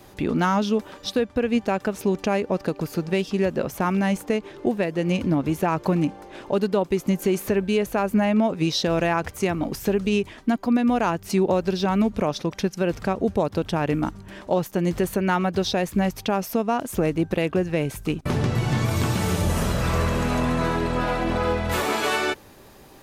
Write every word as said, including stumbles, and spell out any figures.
špijunažu, što je prvi takav slučaj otkako su dve hiljade osamnaeste. uvedeni novi zakoni. Od dopisnice iz Srbije saznajemo više o reakcijama u Srbiji na komemoraciju održanu prošlog četvrtka u Potočarima. Ostanite sa nama do šesnaest časova, sledi pregled vesti.